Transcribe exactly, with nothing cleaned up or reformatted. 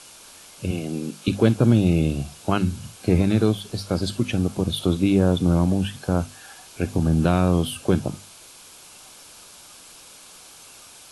Eh, y cuéntame, Juan, ¿qué géneros estás escuchando por estos días? ¿Nueva música? ¿Recomendados? Cuéntame.